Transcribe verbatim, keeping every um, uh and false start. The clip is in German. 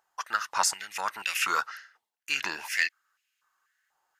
nach passenden Worten dafür. Edel fällt